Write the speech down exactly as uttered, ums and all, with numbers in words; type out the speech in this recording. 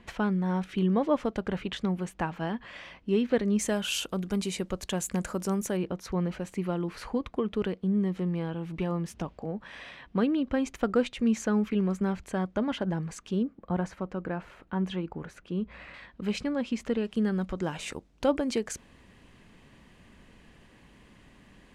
na filmowo-fotograficzną wystawę. Jej wernisaż odbędzie się podczas nadchodzącej odsłony festiwalu Wschód Kultury Inny Wymiar w Białymstoku. Moimi Państwa gośćmi są filmoznawca Tomasz Adamski oraz fotograf Andrzej Górski. Wyśniona historia kina na Podlasiu. To będzie eksperyment